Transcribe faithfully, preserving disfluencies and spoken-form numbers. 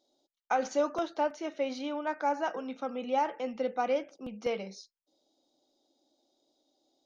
Al seu costat s'hi afegí una casa unifamiliar entre parets mitgeres.